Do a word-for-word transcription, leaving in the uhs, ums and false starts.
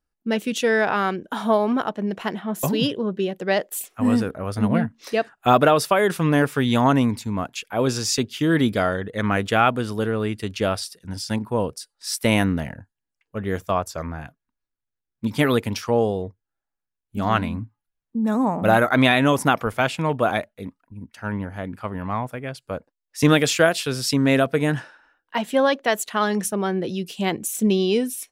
My future um, home up in the penthouse oh. suite will be at the Ritz. I wasn't, I wasn't mm-hmm. aware. Yep. Uh, but I was fired from there for yawning too much. I was a security guard, and my job was literally to just, and this is in quotes, stand there. What are your thoughts on that? You can't really control yawning. No. But I don't, I mean, I know it's not professional, but I, I you turn your head and cover your mouth, I guess. But seem like a stretch? Does it seem made up again? I feel like that's telling someone that you can't sneeze